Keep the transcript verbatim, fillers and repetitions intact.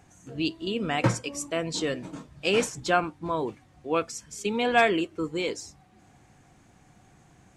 The Emacs extension Ace Jump Mode works similarly to this.